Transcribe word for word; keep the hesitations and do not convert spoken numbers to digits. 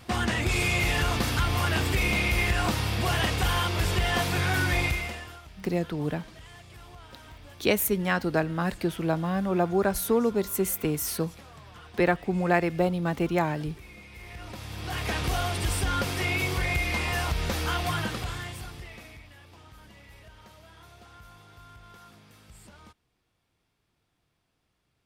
Creatura. Chi è segnato dal marchio sulla mano lavora solo per se stesso, per accumulare beni materiali.